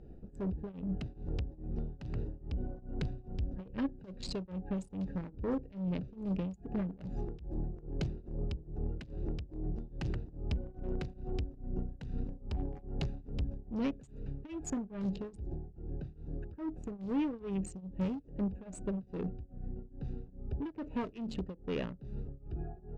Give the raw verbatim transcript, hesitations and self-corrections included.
complain. I add texture by pressing cardboard and netting against the canvas. Next, paint some branches, coat some real leaves in paint and press them through. Look at how intricate they are.